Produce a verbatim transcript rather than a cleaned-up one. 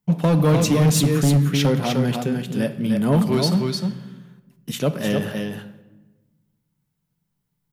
Paul Gaultier Supreme Shirt haben möchte, let me know. Größe? Größe? Ich glaube L. L.